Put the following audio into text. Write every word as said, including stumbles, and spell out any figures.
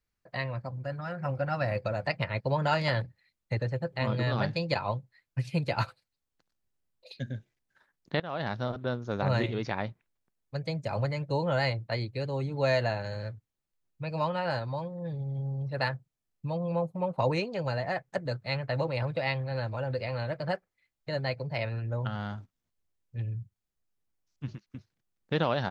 Ăn mà không tới nói không có nói về gọi là tác hại của món đó nha, thì tôi sẽ thích Ờ ăn đúng à, rồi. bánh tráng trộn. Bánh tráng trộn. Thế thôi hả? Sao đơn giản Đúng giản dị rồi, vậy trái? bánh tráng trộn bánh tráng cuốn rồi đây, tại vì kiểu tôi dưới quê là mấy cái món đó là món ừm, sao ta, món món món phổ biến nhưng mà lại ít, ít được ăn tại bố mẹ không cho ăn, nên là mỗi lần được ăn là rất là thích, cho nên đây cũng thèm luôn. À, Ừ. thế thôi hả?